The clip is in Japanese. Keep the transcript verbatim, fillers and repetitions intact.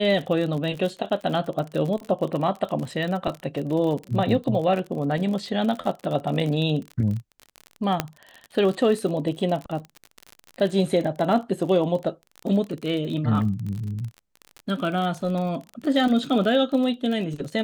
で、こういうの勉強したかったなとかって思ったこともあったかもしれなかったけど、まあ、良くも悪くも何も知らなかったがために、うん、まあ、それをチョイスもできなかった人生だったなってすごい思った、思ってて、今。うん、だから、その、私、あの、しかも大学も行ってないんですけど、専